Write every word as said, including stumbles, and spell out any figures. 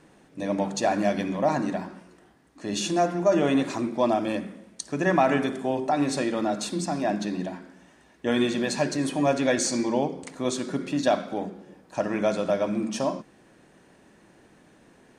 내가 먹지 아니하겠노라 하니라. 그의 신하들과 여인이 강권하며 그들의 말을 듣고 땅에서 일어나 침상에 앉으니라. 여인의 집에 살찐 송아지가 있으므로 그것을 급히 잡고 가루를 가져다가 뭉쳐